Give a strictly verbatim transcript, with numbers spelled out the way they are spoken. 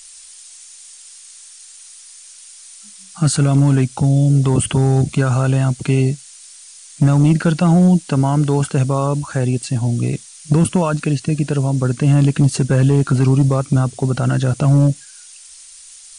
अस्सलामुअलैकुम दोस्तों, क्या हाल है आपके। मैं उम्मीद करता हूँ तमाम दोस्त अहबाब खैरियत से होंगे। दोस्तों, आज के रिश्ते की तरफ हम बढ़ते हैं, लेकिन इससे पहले एक ज़रूरी बात मैं आपको बताना चाहता हूँ